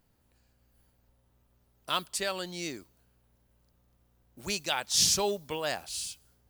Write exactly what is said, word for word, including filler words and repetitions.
I'm telling you, we got so blessed